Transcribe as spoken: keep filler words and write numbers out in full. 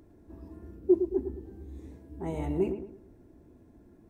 Ayan, may